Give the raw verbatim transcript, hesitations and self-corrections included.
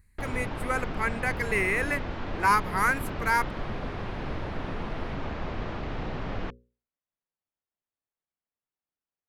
mutual फंडक लेल लाभांश प्राप्त